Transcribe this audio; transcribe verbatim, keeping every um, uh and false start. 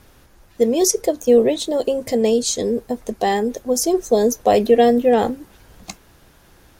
The music of the original incarnation of the band was influenced by Duran Duran.